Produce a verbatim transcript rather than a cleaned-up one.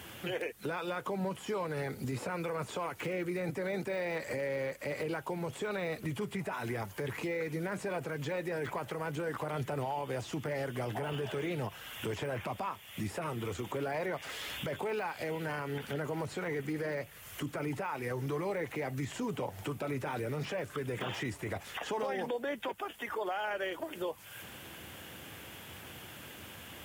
La, la commozione di Sandro Mazzola, che evidentemente è, è, è la commozione di tutta Italia, perché dinanzi alla tragedia del quattro maggio del quarantanove a Superga, al Grande Torino, dove c'era il papà di Sandro su quell'aereo, beh, quella è una, una commozione che vive tutta l'Italia, è un dolore che ha vissuto tutta l'Italia, non c'è fede calcistica. Solo il momento particolare, quando